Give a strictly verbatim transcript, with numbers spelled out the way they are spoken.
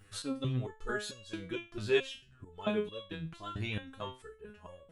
Most of them were persons in good position who might have lived in plenty and comfort at home.